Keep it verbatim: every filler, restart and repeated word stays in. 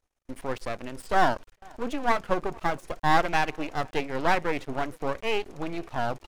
four seven installed. Would you want CocoaPods to automatically update your library to one forty-eight when you call